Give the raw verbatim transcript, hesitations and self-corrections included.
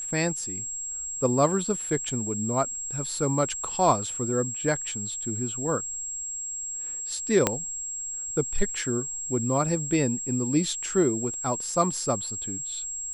fancy, the lovers of fiction would not have so much cause for their objections to his work. Still, the picture would not have been in the least true without some substitutes,